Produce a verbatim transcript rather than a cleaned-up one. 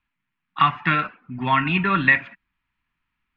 After Guarnido left